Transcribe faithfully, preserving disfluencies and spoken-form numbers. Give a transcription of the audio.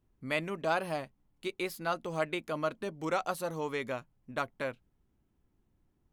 ਮੈਨੂੰ ਡਰ ਹੈ ਕਿ ਇਸ ਨਾਲ ਤੁਹਾਡੀ ਕਮਰ 'ਤੇ ਬੁਰਾ ਅਸਰ ਹੋਵੇਗਾ ਡਾਕਟਰ